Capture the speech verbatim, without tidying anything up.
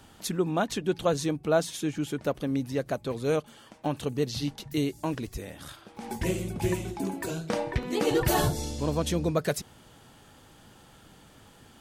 Le match de troisième place se joue cet après-midi à quatorze heures entre Belgique et Angleterre. Bonaventure Gombakati.